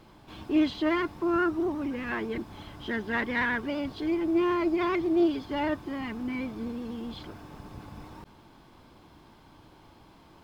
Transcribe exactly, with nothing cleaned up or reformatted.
І ще погуляєм, ще заря вечірня, я з місяцем не зійшла.